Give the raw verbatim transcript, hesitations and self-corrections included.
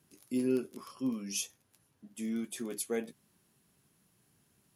Ile Rouge, due to its red